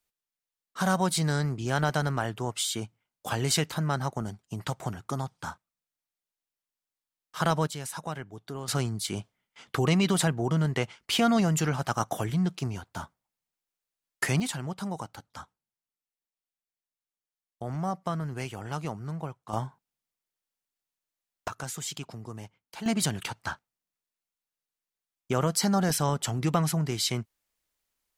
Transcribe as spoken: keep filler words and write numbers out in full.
할아버지는 미안하다는 말도 없이 관리실 탓만 하고는 인터폰을 끊었다. 할아버지의 사과를 못 들어서인지 도레미도 잘 모르는데 피아노 연주를 하다가 걸린 느낌이었다. 괜히 잘못한 것 같았다. 엄마 아빠는 왜 연락이 없는 걸까? 바깥 소식이 궁금해 텔레비전을 켰다. 여러 채널에서 정규 방송 대신